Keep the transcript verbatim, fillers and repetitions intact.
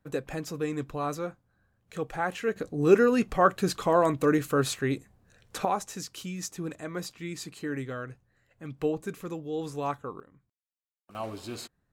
at that Pennsylvania Plaza, Kilpatrick literally parked his car on thirty-first Street, tossed his keys to an M S G security guard, and bolted for the Wolves locker room. And I was just